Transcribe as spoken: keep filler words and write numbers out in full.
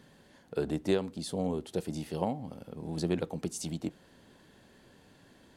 euh, des termes qui sont tout à fait différents. Vous avez de la compétitivité.